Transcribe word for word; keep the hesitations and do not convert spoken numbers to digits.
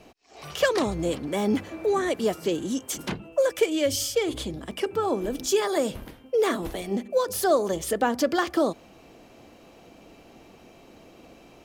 Come on in, then. Wipe your feet. Look at you shaking like a bowl of jelly. Now then, what's all this about a black hole?